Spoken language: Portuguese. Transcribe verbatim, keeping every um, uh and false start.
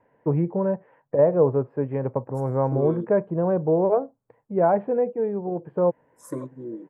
o rico, né, pega, usa o seu dinheiro para promover uma Sim. música que não é boa e acha, né, que o pessoal Sim.